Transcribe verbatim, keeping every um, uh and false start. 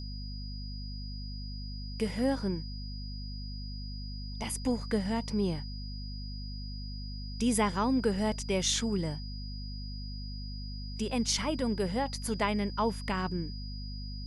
Gehören. Das Buch gehört mir. Dieser Raum gehört der Schule. Die Entscheidung gehört zu deinen Aufgaben.